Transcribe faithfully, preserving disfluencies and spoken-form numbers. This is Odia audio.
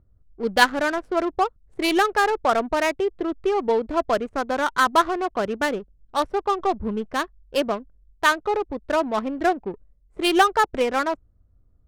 ଉଦାହରଣ ସ୍ୱରୂପ, ଶ୍ରୀଲଙ୍କାର ପରମ୍ପରାଟି ତୃତୀୟ ବୌଦ୍ଧ ପରିଷଦର ଆବାହନ କରିବାରେ ଅଶୋକଙ୍କ ଭୂମିକା ଏବଂ ତାଙ୍କର ପୁତ୍ର ମହେନ୍ଦ୍ରଙ୍କୁ ଶ୍ରୀଲଙ୍କା ପ୍ରେରଣ